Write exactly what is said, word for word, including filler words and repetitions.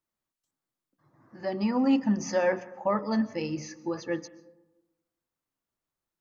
The newly conserved Portland face was retired.